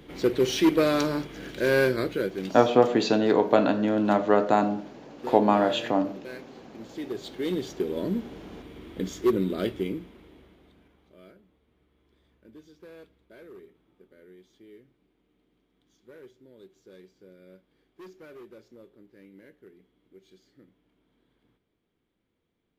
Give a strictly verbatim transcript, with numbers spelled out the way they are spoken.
So Toshiba, uh, how do I think? Ellsworth recently opened a new Navratan Korma restaurant. You can see the screen is still on. It's even lighting. Alright. And this is the battery. The battery is here. It's very small. It says uh, this battery does not contain mercury, which is